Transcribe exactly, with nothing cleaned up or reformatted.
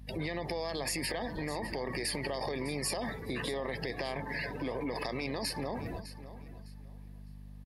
Yo no puedo dar la cifra, ¿no? Porque es un trabajo del MINSA y quiero respetar lo, los caminos, ¿no?